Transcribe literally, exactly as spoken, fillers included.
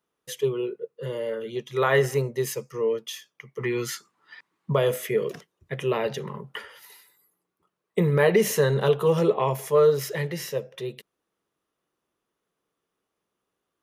will uh, utilizing this approach to produce biofuel at large amount. In medicine, alcohol offers antiseptic